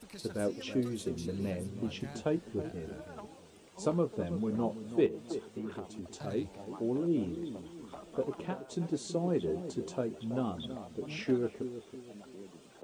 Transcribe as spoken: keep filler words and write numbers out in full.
It's about choosing the men he should take with him. Some of them were not fit either to take or leave, but the captain decided to take none but Shurka.